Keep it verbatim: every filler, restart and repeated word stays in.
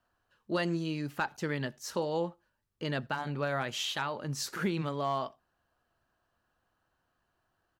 When you factor in a tour in a band where I shout and scream a lot,